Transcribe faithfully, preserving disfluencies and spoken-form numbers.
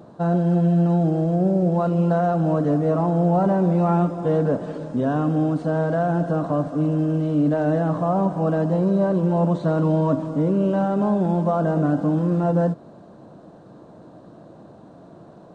وَلَّى مُدْبِرًا وَلَمْ يُعَقِّبْ يَا مُوسَىٰ لَا تَخَفْ إِنِّي لَا يَخَافُ لَدَيَّ الْمُرْسَلُونَ إِلَّا مَن ظَلَمَ ثُمَّ بَدَّلَ